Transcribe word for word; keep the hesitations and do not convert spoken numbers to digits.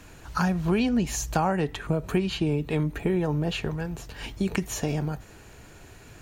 I've really started to appreciate imperial measurements. You could say I'm a